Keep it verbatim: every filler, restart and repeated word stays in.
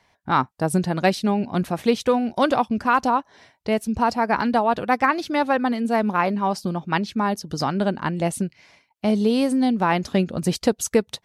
Ja, da sind dann Rechnungen und Verpflichtungen und auch ein Kater, der jetzt ein paar Tage andauert oder gar nicht mehr, weil man in seinem Reihenhaus nur noch manchmal zu besonderen Anlässen erlesenen Wein trinkt und sich Tipps gibt,